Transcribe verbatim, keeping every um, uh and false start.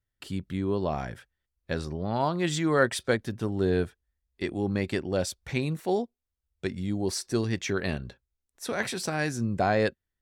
keep you alive. As long as you are expected to live, it will make it less painful, but you will still hit your end. So exercise and diet